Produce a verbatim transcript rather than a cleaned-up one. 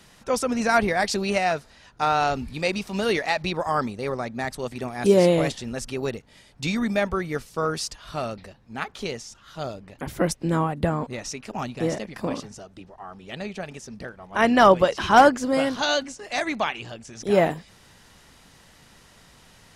Throw some of these out here. Actually, we have, um, you may be familiar, at Bieber Army. They were like, Maxwell, if you don't ask yeah, this yeah. question, let's get with it. Do you remember your first hug? Not kiss, hug. My first, no, I don't. Yeah, see, come on. You got to yeah, step your questions on. up, Bieber Army. I know you're trying to get some dirt on my I know, but hugs, man. But hugs, everybody hugs this guy. Yeah.